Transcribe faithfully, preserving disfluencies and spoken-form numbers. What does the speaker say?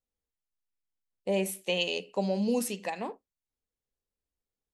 este, como música, ¿no?